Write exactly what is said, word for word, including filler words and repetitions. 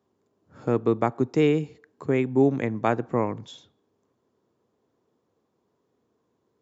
Herbal Bak Ku Teh Kueh Bom and butter prawns